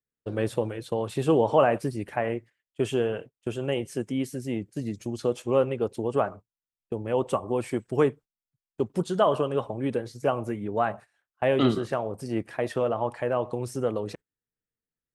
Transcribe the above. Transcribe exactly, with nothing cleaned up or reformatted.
没错没错。其实我后来自己开，就是就是那一次第一次自己自己租车，除了那个左转就没有转过去，不会就不知道说那个红绿灯是这样子以外，还有就是嗯像我自己开车，然后开到公司的楼下。